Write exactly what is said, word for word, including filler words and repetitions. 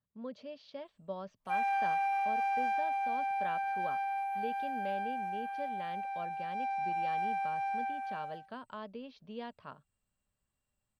मुझे Chefboss pasta और pizza sauce प्राप्त हुआ, लेकिन मैंने नेचरलैंड ऑर्गॅनिक्स बिरयानी बासमती चावल का आदेश दिया था।